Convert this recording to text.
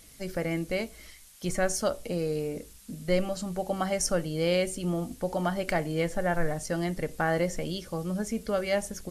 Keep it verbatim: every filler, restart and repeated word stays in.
diferente, quizás so- eh, demos un poco más de solidez y un poco más de calidez a la relación entre padres e hijos. No sé si tú habías escuchado